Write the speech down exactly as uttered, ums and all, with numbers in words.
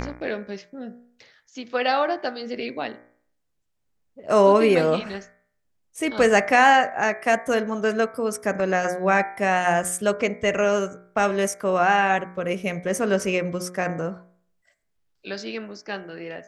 pero pues, mm, si fuera ahora también sería igual. ¿Tú te Obvio. imaginas? Sí, pues Ah, acá, acá todo el mundo es loco buscando las huacas, lo que enterró Pablo Escobar, por ejemplo, eso lo siguen buscando. lo siguen buscando, dirás.